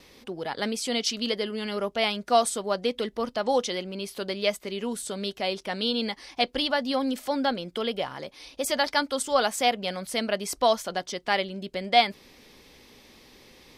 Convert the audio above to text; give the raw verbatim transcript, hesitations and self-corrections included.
La missione civile dell'Unione Europea in Kosovo, ha detto il portavoce del ministro degli esteri russo Mikhail Kaminin, è priva di ogni fondamento legale. E se dal canto suo la Serbia non sembra disposta ad accettare l'indipendenza